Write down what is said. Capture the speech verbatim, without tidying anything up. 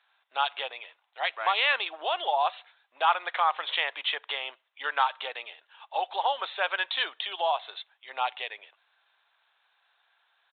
not getting in. Right? right? Miami, one loss, not in the conference championship game, you're not getting in. Oklahoma, seven and two, two losses, you're not getting in.